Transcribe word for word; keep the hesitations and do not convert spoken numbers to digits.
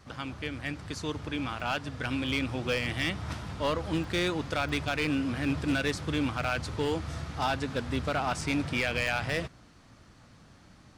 धाम के महंत किशोरपुरी महाराज ब्रह्मलीन हो गए हैं और उनके उत्तराधिकारी महंत नरेशपुरी महाराज को आज गद्दी पर आसीन किया गया है।